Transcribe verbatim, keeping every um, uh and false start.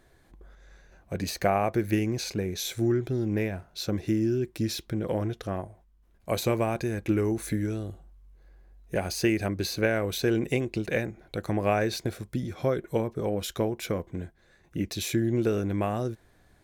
og de skarpe vingeslag svulmede nær som hede, gispende åndedrag. Og så var det, at Lowe fyrede. Jeg har set ham besværge selv en enkelt and, der kom rejsende forbi højt oppe over skovtoppene, i et tilsyneladende meget